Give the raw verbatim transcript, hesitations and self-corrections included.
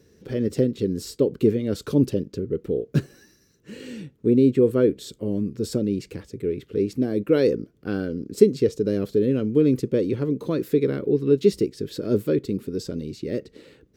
paying attention and stop giving us content to report. We need your votes on the Sunnies categories, please. Now, Graham, um, since yesterday afternoon, I'm willing to bet you haven't quite figured out all the logistics of, of voting for the Sunnies yet.